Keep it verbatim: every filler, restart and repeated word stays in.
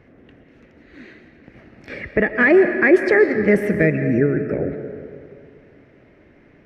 But I, I started this about a year ago.